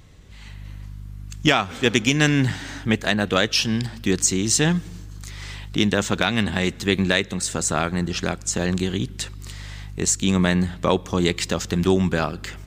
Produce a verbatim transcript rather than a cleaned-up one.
Ja, wir beginnen mit einer deutschen Diözese, die in der Vergangenheit wegen Leitungsversagen in die Schlagzeilen geriet. Es ging um ein Bauprojekt auf dem Domberg.